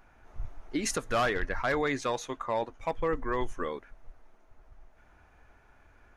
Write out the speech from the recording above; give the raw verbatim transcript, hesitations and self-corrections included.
East of Dyer, the highway is also called Poplar Grove Road.